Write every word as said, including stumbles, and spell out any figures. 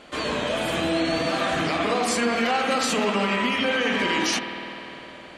La prossima virata sono i mille metri.